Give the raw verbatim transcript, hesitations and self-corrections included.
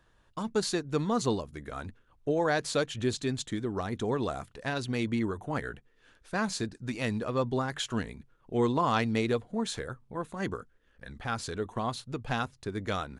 opposite the muzzle of the gun, or at such distance to the right or left as may be required, fasten the end of a black string or line made of horsehair or fiber, and pass it across the path to the gun.